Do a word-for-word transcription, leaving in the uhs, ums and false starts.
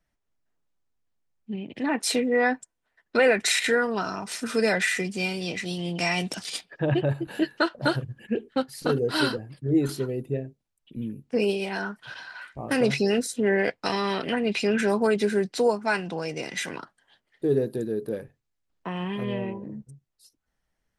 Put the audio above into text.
嗯，那其实为了吃嘛，付出点儿时间也是应该的。是的，是的，民以食为天。嗯，对呀，那你好的，平时，嗯，那你平时会就是做饭多一点是吗？对对对对对，嗯，嗯，